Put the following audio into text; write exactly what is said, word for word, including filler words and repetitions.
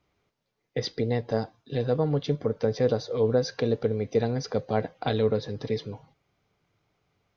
Spinetta le daba mucha importancia a las obras que le permitieran escapar al eurocentrismo.